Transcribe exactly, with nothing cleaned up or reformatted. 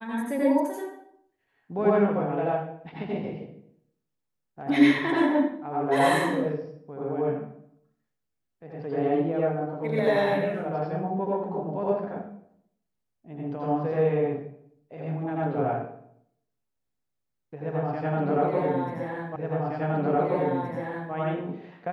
más te gusta? Bueno, pues hablar. Ahí, hablar, pues, pues bueno. Estoy ahí hablando con mi compañero, lo hacemos un poco como podcast. Entonces, es muy natural. Es demasiado natural porque es demasiado natural porque no hay...